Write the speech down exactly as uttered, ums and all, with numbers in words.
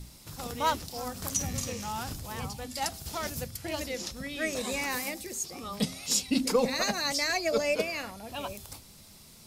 coated Mom. or sometimes they're not. Wow. But that's part of the primitive breed. breed. Yeah, interesting. Well, yeah, now you lay down. Okay.